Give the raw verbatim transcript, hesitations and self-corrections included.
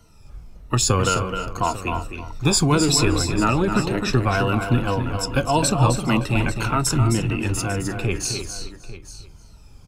or soda, soda coffee. coffee. This weather sealing not only protects your violin from the elements, it also helps maintain a constant humidity inside of your case.